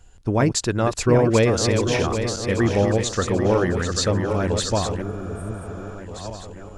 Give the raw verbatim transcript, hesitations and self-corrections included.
The Whites did not throw away a single shot. Every ball struck a warrior in some vital spot.